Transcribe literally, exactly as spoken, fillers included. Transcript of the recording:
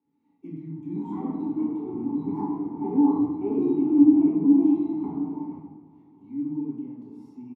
If you do start to get to know these people, a, a competition, you will begin to see